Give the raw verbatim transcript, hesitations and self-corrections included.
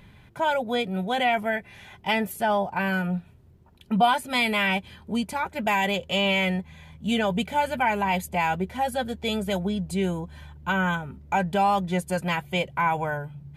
cuddle with and whatever. And so, um, Boss Man and I, we talked about it, and, you know, because of our lifestyle, because of the things that we do, um, a dog just does not fit our